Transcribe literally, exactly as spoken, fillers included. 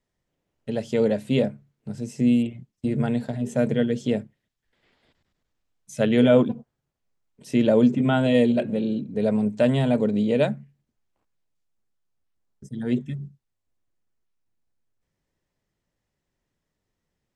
de la geografía. No sé si, si manejas esa trilogía. Salió la, ul- sí, la última de la, del- de la montaña a la cordillera. ¿Sí la viste?